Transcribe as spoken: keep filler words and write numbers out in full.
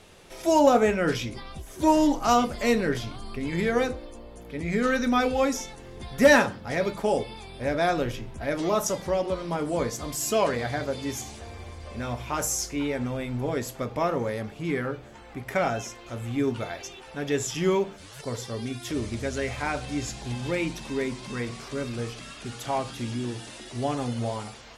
full of energy, full of energy. Can you hear it? Can you hear it in my voice? Damn, I have a cold, I have allergy, I have lots of problem in my voice. I'm sorry, I have a, this, you know, husky, annoying voice. But by the way, I'm here because of you guys. Not just you, of course for me too, because I have this great, great, great privilege to talk to you one-on-one